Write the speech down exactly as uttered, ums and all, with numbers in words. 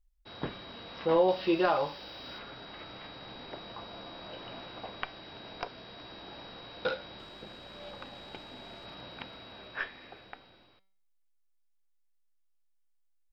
So off you go.